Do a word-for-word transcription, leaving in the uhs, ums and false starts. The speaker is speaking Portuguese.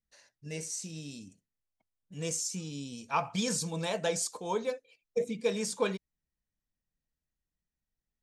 nesse, nesse abismo, né, da escolha, você fica ali escolhendo.